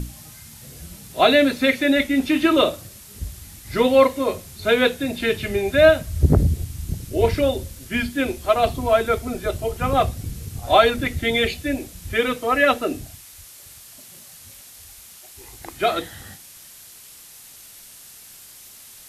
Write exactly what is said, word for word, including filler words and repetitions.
Al эми seksen экинчи жылы жогорку советтин чечиминде ошол биздин Кара Суу айыл өкмүнүн же Токжаңак айылдык кеңештин территориясын